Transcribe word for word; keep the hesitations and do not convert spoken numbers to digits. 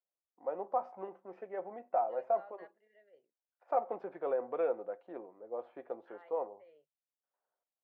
Mas não, passo, não, não cheguei a vomitar. Foi mas sabe quando. Sabe quando você fica lembrando daquilo? O negócio fica no seu Ai, estômago? Sei.